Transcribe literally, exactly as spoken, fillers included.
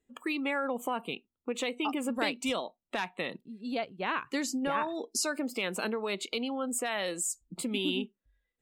premarital fucking, which I think uh, is a right. big deal back then. Yeah, yeah. There's no yeah. circumstance under which anyone says to me,